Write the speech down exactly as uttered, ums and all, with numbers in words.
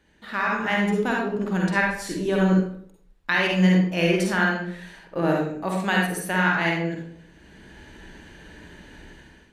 haben einen super guten Kontakt zu ihren eigenen Eltern. Ähm, oftmals ist da ein